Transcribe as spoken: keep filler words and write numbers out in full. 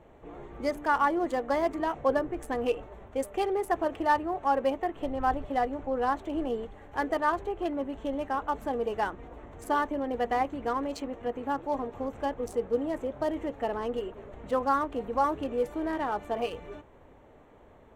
जिसका आयोजक गया जिला ओलंपिक संघ है। इस खेल में सफल खिलाड़ियों और बेहतर खेलने वाले खिलाड़ियों को राष्ट्र ही नहीं अंतर्राष्ट्रीय खेल में भी खेलने का अवसर मिलेगा। साथ ही उन्होंने बताया कि गांव में छिपी प्रतिभा को हम खोजकर उससे दुनिया से परिचित करवाएंगे, जो गांव के युवाओं के लिए सुनहरा अवसर है।